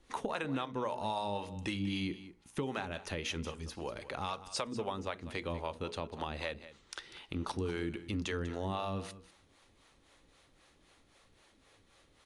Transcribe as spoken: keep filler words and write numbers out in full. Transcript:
quite a number of the film adaptations of his work. Uh, some of the ones I can think of off the top of my head include Enduring Love,